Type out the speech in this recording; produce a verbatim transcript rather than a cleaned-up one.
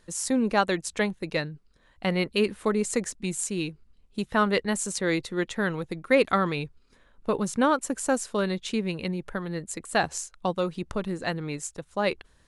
soon gathered strength again, and in eight forty-six B C he found it necessary to return with a great army, but was not successful in achieving any permanent success, although he put his enemies to flight.